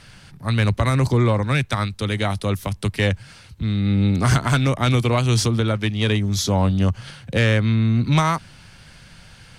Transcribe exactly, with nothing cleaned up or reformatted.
almeno parlando con loro, non è tanto legato al fatto che mh, hanno, hanno trovato il Sol dell'Avvenire in un sogno, ehm, ma